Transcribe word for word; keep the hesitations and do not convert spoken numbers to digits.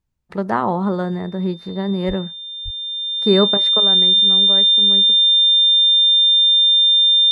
da orla, né, do Rio de Janeiro, que eu particularmente não gosto muito.